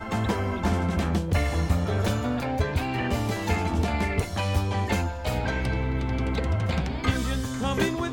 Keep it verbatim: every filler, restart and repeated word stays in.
Engine coming with